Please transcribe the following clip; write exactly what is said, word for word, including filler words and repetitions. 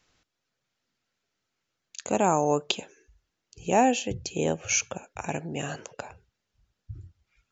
караоке я же девушка армянка